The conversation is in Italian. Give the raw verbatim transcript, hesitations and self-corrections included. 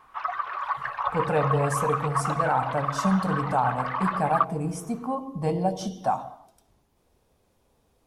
Potrebbe essere considerata il centro vitale e caratteristico della città.